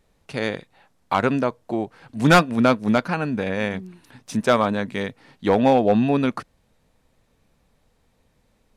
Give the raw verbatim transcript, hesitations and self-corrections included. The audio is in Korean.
이렇게 아름답고 문학 문학 문학 하는데 음. 진짜 만약에 영어 원문을